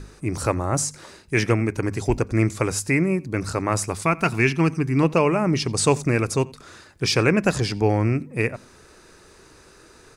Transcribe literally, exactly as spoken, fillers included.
עם חמאס, יש גם את המתיחות הפנים פלסטינית בין חמאס לפתח, ויש גם את מדינות העולם, מי שבסוף נאלצות לשלם את החשבון.